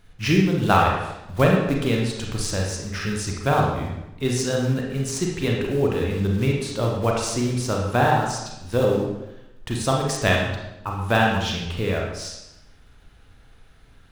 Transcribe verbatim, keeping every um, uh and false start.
Human life, when it begins to possess intrinsic value, is an incipient order in the midst of what seems a vast, though, to some extent, a vanishing chaos.